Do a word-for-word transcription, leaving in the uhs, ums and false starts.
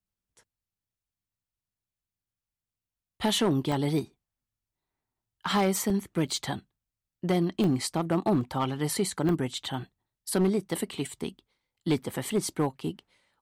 Persongalleri. Hyacinth Bridgerton, den yngsta av de omtalade syskonen Bridgerton, som är lite för klyftig, lite för frispråkig